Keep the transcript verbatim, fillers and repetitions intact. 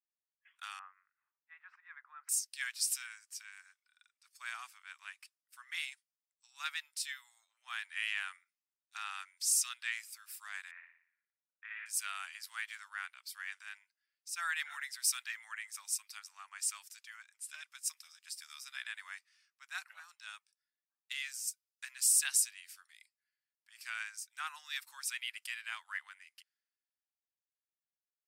Um, yeah, just to give a glimpse, you know, just to, to, to play off of it, like, for me, eleven to one a.m., um, Sunday through Friday is, uh, is when I do the roundups, right? And then Saturday mornings or Sunday mornings, I'll sometimes allow myself to do it instead, but sometimes I just do those at night anyway. But that roundup is a necessity for me, because not only, of course, I need to get it out right when the